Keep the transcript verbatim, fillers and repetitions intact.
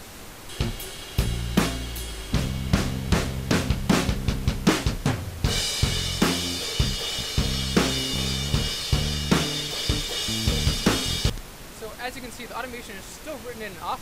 So as you can see, the automation is still written in off